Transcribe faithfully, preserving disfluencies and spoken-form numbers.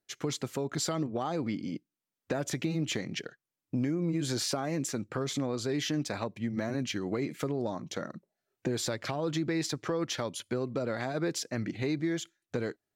which puts the focus on why we eat. That's a game changer. Noom uses science and personalization to help you manage your weight for the long term. Their psychology-based approach helps build better habits and behaviors that are